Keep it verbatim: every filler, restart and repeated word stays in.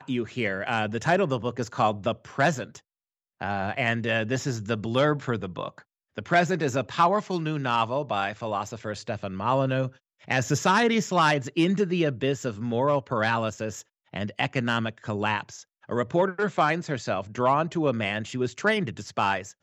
you here. Uh, the title of the book is called The Present, uh, and uh, this is the blurb for the book. The Present is a powerful new novel by philosopher Stefan Molyneux. As society slides into the abyss of moral paralysis and economic collapse, a reporter finds herself drawn to a man she was trained to despise.